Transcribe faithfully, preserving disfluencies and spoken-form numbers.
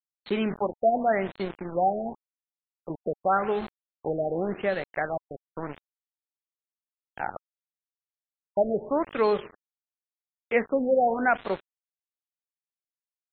sin importar la necesidad, el pecado o la herencia de cada persona. Ah, para nosotros, esto lleva a una profunda